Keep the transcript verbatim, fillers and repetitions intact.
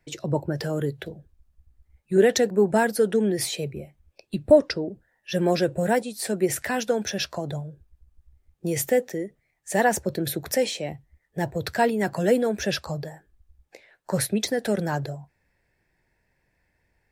obok meteorytu. Jureczek był bardzo dumny z siebie i poczuł, że może poradzić sobie z każdą przeszkodą. Niestety, zaraz po tym sukcesie napotkali na kolejną przeszkodę. Kosmiczne tornado.